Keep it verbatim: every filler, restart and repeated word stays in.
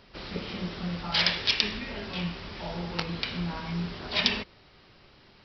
Section twenty-five, all the way to nine.